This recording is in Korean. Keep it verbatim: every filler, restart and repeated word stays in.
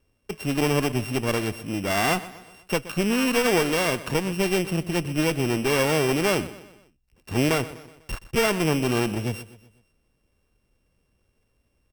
기본하러 보시기 바라겠습니다. 자, 금요일에는 원래 검색엔 차트가 준비가 되는데요. 오늘은 정말 특별한 분 한 분을 모셨습니다.